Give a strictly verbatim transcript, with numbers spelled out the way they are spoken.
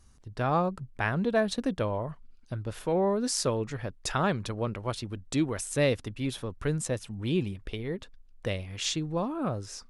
The dog bounded out of the door, and before the soldier had time to wonder what he would do or say if the beautiful princess really appeared, there she was.